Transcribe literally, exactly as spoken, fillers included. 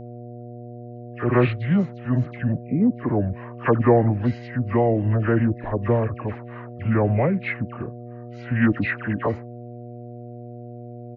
Рождественским утром, когда он восседал на горе подарков для мальчика, Светочкой